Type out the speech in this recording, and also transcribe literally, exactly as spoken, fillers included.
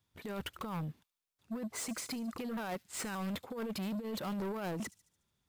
dot com with sixteen kilohertz sound quality built on the world's